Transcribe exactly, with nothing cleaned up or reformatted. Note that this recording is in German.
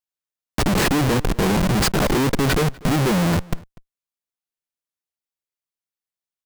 Viele wollen ins Chaotische wie Dinge.